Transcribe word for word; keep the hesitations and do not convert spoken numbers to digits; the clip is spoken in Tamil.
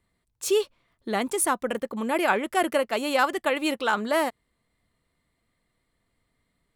ச்சீ, லன்ச் சாப்பிடறதுக்கு முன்னாடி அழுக்கா இருக்குற கையையாவது கழுவியிருக்கலாம்ல.